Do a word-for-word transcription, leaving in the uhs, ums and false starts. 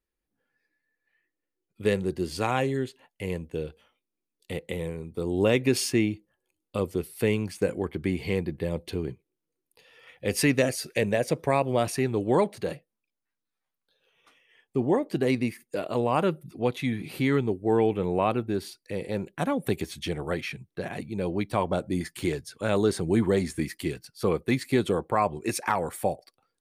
than the desires and the and the legacy of the things that were to be handed down to him. And see, that's and that's a problem I see in the world today. The world today, the a lot of what you hear in the world, and a lot of this, and I don't think it's a generation. You know, we talk about these kids. Well, listen, we raised these kids, so if these kids are a problem, it's our fault.